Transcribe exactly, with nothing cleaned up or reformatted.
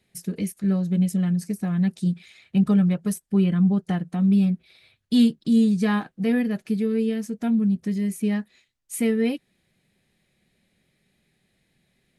esto es- los venezolanos que estaban aquí en Colombia pues pudieran votar también. Y, y ya de verdad que yo veía eso tan bonito, yo decía, se ve